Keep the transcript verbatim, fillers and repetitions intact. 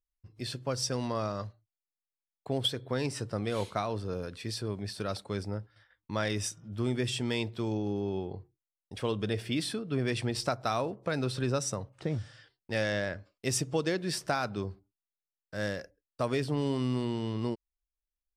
isso pode ser uma consequência também, ou causa, é difícil misturar as coisas, né? Mas do investimento, a gente falou do benefício do investimento estatal para a industrialização. Sim. É, esse poder do Estado, é, talvez não, não, não